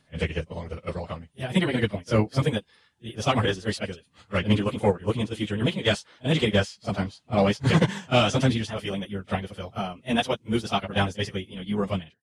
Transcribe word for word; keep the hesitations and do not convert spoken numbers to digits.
and take a hit along with the overall economy. Yeah, I think you're making a good point. So something that the, the stock market is is very speculative, right? It means you're looking forward, you're looking into the future, and you're making a guess, an educated guess sometimes, not always. uh, sometimes you just have a feeling that you're trying to fulfill, um, and that's what moves the stock up or down. Is basically, you know, you were a fund manager.